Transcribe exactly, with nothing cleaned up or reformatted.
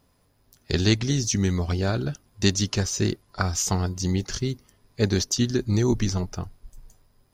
L'église du mémorial, dédicacée à saint Dimitri, est de style néo-byzantin.